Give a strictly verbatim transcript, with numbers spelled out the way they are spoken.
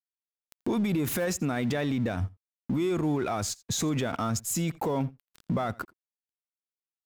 who be di first Naija leader wey role as soldier and still come back